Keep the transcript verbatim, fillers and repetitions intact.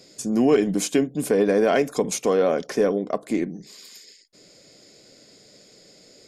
nur in bestimmten Fällen eine Einkommensteuererklärung abgeben.